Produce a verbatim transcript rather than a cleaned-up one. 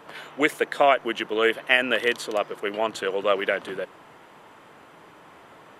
with the kite, would you believe, and the head sail up if we want to, although we don't do that.